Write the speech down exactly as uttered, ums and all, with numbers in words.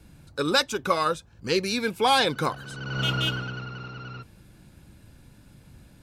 electric cars, maybe even flying cars.